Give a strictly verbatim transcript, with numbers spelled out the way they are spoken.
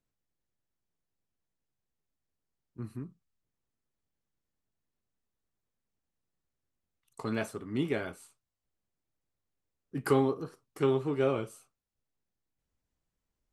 Ujú. Con las hormigas. ¿Y cómo, cómo jugabas?